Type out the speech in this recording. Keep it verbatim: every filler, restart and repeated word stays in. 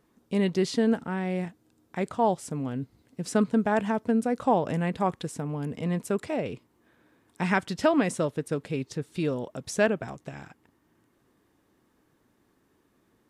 In addition, I I call someone. If something bad happens, I call and I talk to someone, and it's okay. I have to tell myself it's okay to feel upset about that.